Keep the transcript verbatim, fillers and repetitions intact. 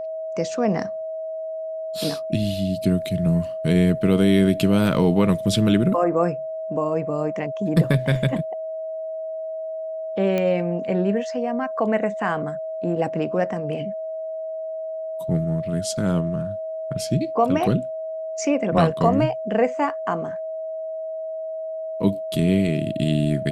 ¿Te suena? No. Y creo que no. Eh, pero de, de qué va, o bueno, ¿cómo se llama el libro? Voy, voy, voy, voy, tranquilo. eh, el libro se llama Come, Reza, Ama y la película también. Como reza, ama. ¿Así? Come, ¿tal cual? Sí, tal cual. No, come. come, reza, ama. Ok, ¿y de